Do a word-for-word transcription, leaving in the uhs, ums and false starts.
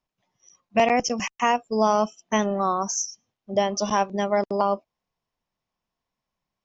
Better to have loved and lost than to have never loved